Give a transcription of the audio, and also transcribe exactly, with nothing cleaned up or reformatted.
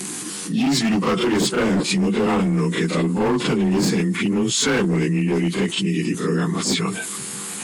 Gli sviluppatori esperti noteranno che talvolta negli esempi non seguono le migliori tecniche di programmazione.